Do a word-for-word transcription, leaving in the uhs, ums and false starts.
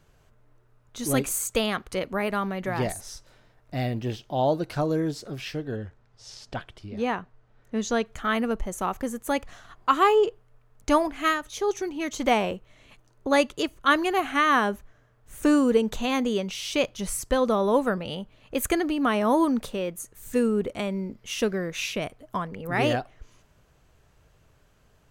Just like, like stamped it right on my dress. Yes. And just all the colors of sugar stuck to you. Yeah. It was like kind of a piss off because it's like, I don't have children here today. Like if I'm going to have food and candy and shit just spilled all over me, it's going to be my own kids' food and sugar shit on me, right? Yeah.